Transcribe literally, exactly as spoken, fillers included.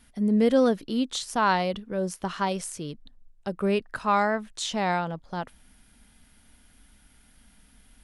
In the middle of each side rose the high seat, a great carved chair on a platform.